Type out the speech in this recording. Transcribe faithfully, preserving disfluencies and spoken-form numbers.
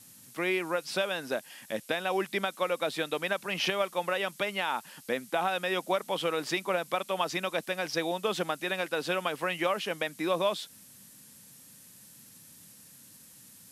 Free Red Sevens está en la última colocación. Domina Prince Cheval con Brian Peña. Ventaja de medio cuerpo sobre el cinco, el Emper Tomasino, que está en el segundo. Se mantiene en el tercero My Friend George en veintidós dos.